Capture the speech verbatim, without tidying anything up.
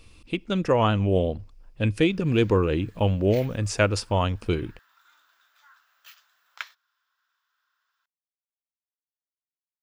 Keep them dry and warm, and feed them liberally on warm and satisfying food.